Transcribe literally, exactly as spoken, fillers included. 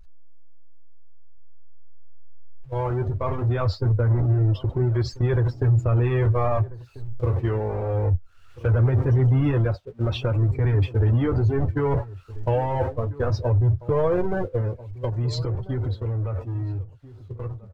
No, io ti parlo di asset da- su cui investire senza leva, proprio cioè da metterli lì e las- lasciarli crescere. Io, ad esempio, ho, qualche ass- ho Bitcoin, eh, ho visto anch'io che sono andati soprattutto